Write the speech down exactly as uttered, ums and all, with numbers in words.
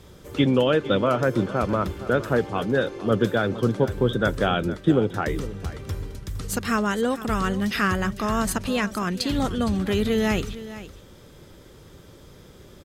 กินน้อยแต่ว่าให้คุณค่ามากและไข่ผำเนี่ยมันเป็นการค้นพบโภชนาการที่เมืองไทยสภาวะโลกร้อนนะคะแล้วก็ทรัพยากรที่ลดลงเรื่อยๆ